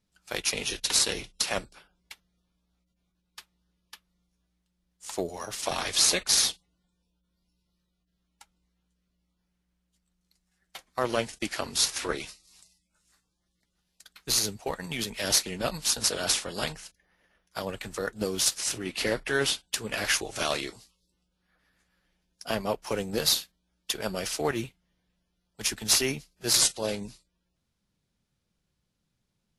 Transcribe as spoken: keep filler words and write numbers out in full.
if I change it to say temp four five six, our length becomes three. This is important using ASCII to num since it asks for length. I want to convert those three characters to an actual value. I'm outputting this to M I forty, which you can see is displaying